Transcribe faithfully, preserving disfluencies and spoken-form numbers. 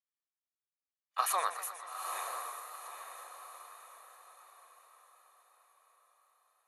あ、そうなんですね。